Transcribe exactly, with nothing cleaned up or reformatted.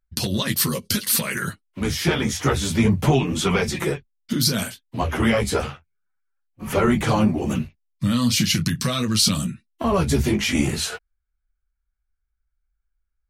Polite for a pit fighter. Miss Shelley stresses the importance of etiquette. Who's that? My creator. A very kind woman. Well, she should be proud of her son. I like to think she is.